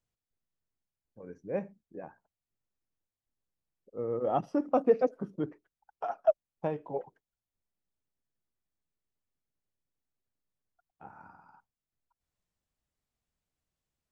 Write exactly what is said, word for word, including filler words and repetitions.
そうですね。いや、うーん、アスパデラックス、最高。あ